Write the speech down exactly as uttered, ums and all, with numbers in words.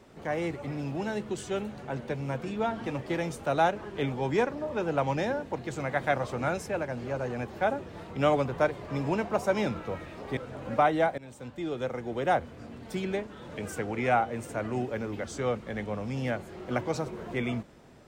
caer en ninguna discusión alternativa que nos quiera instalar el gobierno desde La Moneda, porque es una caja de resonancia a la candidata Janet Jara, y no vamos a contestar ningún emplazamiento que vaya en el sentido de recuperar Chile en seguridad, en salud, en educación, en economía, en las cosas que le